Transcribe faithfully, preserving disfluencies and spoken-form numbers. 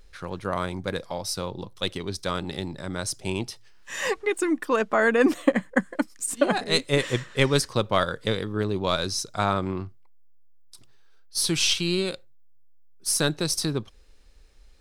drawing, but it also looked like it was done in M S Paint. Get some clip art in there. I'm sorry. Yeah, it, it, it, it was clip art. It, it really was. Um, so she sent this to the